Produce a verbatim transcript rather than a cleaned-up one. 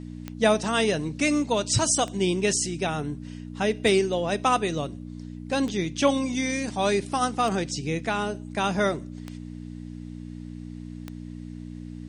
猶太人經過七十年嘅時間喺被擄喺巴比倫，跟住終於可以翻翻去自己嘅家家鄉。